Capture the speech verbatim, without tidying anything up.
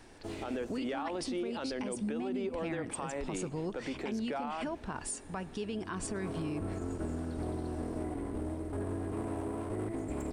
on their We'd theology, like on their nobility or their piety, possible, but because and you God can help us by giving us a review.